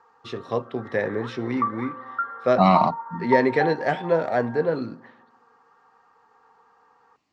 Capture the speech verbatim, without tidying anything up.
الخط وما بتعملش و، و. ف آه، آه. إمم. يعني كانت إحنا عندنا ال